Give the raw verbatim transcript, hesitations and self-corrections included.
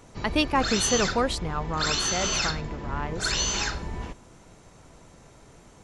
I think I can sit a horse now, Ronald said, trying to rise.